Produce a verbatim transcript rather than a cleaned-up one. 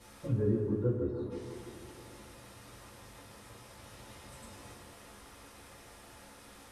very good advice.